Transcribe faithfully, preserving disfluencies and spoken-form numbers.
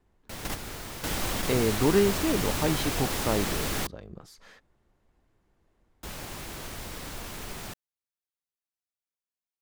えー、奴隷制度廃止国際号でございます。